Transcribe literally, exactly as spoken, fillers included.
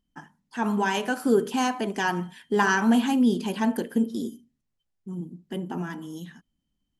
ทำไว้ก็คือแค่เป็นการล้างไม่ให้มีไททันเกิดขึ้นอีก อืม เป็นประมาณนี้ค่ะ